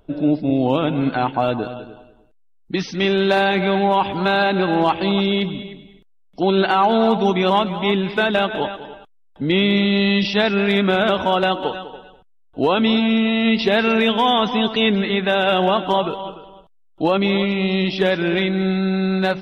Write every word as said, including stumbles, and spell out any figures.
كفوا أحد. بسم الله الرحمن الرحيم. قل أعوذ برب الفلق من شر ما خلق ومن شر غاسق إذا وقب ومن شر النفاثات